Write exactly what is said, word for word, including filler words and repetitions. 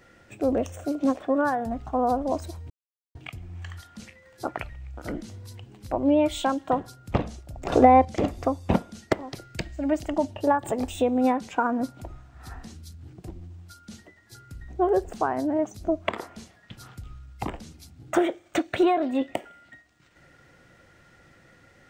Żeby jest naturalny kolor włosów. Dobra. Pomieszam to. Lepiej to. Zrobię z tego placek ziemniaczany. Nawet fajne jest to. To, to pierdzi.